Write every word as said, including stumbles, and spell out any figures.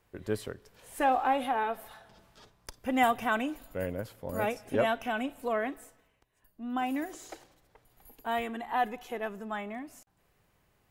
district. So I have Pinal County. Very nice, Florence. Right, Pinal yep. County, Florence. Miners. I am an advocate of the miners.